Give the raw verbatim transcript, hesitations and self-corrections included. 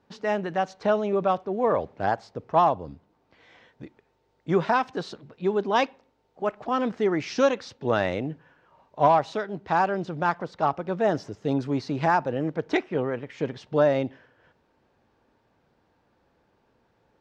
understand that that's telling you about the world. That's the problem. You have to, you would like, what quantum theory should explain are certain patterns of macroscopic events, the things we see happen. And in particular, it should explain